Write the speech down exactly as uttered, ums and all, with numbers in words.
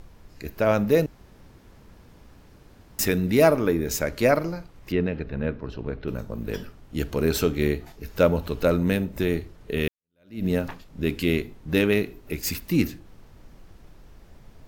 que estaban dentro. Incendiarla y de saquearla tiene que tener, por supuesto, una condena. Y es por eso que estamos totalmente eh, en la línea de que debe existir